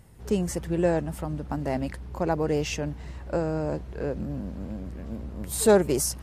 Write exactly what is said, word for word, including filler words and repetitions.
Things that we learn from the pandemic: collaboration, uh, um, service.